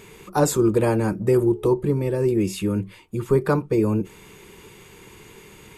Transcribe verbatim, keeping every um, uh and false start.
Azulgrana debutó Primera División y fue campeón.